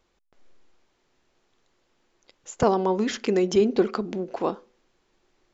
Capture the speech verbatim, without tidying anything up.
стала малышкиной день только буква